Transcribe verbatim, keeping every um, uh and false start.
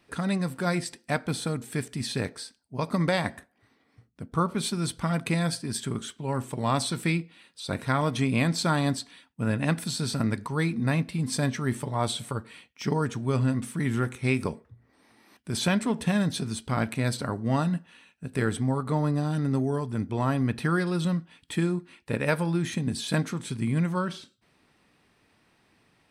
Cunning of Geist, episode fifty-six. Welcome back. The purpose of this podcast is to explore philosophy, psychology, and science with an emphasis on the great nineteenth century philosopher George Wilhelm Friedrich Hegel. The central tenets of this podcast are one, that there is more going on in the world than blind materialism, two, that evolution is central to the universe,